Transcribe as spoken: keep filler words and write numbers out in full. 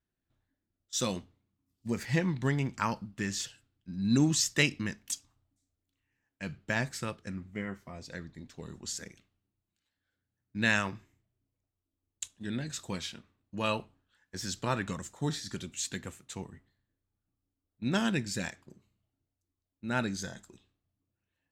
So with him bringing out this new statement, it backs up and verifies everything Tory was saying. Now, your next question. Well, is his bodyguard? Of course he's going to stick up for Tory. Not exactly. Not exactly.